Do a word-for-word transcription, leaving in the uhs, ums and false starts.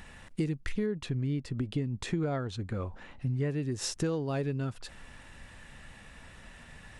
It appeared to me to begin two hours ago, and yet it is still light enough to...